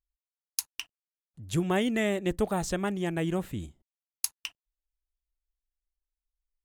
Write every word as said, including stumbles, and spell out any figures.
Jumaine nĩ tũgacemania Nairobi?